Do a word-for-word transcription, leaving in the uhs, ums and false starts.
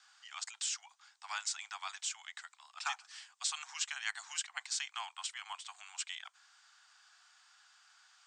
I er også lidt sur. Der var altid en, der var lidt sur i køkkenet. Og, lidt, og sådan husker jeg, jeg kan huske, at man kan se, når, når svigermonster, hun måske er